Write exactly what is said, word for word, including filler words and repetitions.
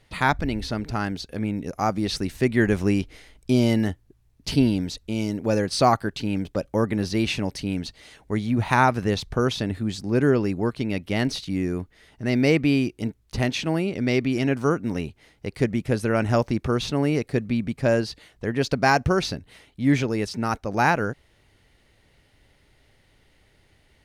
happening sometimes, I mean, obviously, figuratively, in teams, in whether it's soccer teams, but organizational teams, where you have this person who's literally working against you, and they may be intentionally, it may be inadvertently. It could be because they're unhealthy personally. It could be because they're just a bad person. Usually it's not the latter.